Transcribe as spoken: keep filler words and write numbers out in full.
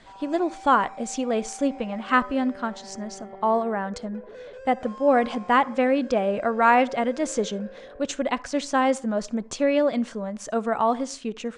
He little thought, as he lay sleeping in happy unconsciousness of all around him, that the board had that very day arrived at a decision which would exercise the most material influence over all his future